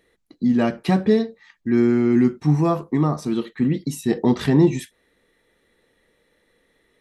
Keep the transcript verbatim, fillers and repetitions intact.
Il a capé le, le pouvoir humain. Ça veut dire que lui, il s'est entraîné